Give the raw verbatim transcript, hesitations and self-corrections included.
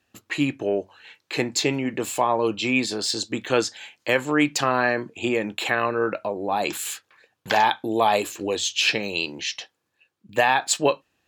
people continued to follow Jesus is because every time he encountered a life, that life was changed. That's what